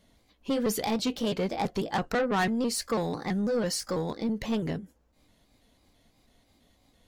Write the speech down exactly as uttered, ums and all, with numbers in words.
He was educated at the Upper Rodney School and Lewis School in Pangham.